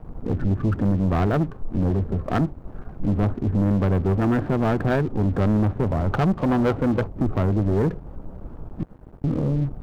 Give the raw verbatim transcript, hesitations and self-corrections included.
zum zuständigen Wahlamt, meldest das an und sagst, ich nehme bei der Bürgermeisterwahl teil und dann machst du Wahlkampf und dann wirst du im besten Fall gewählt.